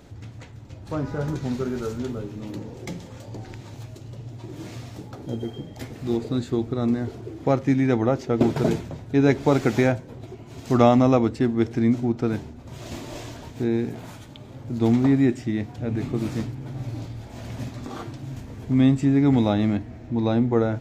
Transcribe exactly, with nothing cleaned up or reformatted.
पाँच साल में फोन करके दस दिन लाइव देखो दोस्तों शो कराने पर तीली का बड़ा अच्छा कबूतर है ये एक पर कटिया उड़ान वाला बच्चे बेहतरीन कबूतर है तो दुम भी ये अच्छी है यह देखो तुम मेन चीज़ है कि मुलायम है मुलायम बड़ा है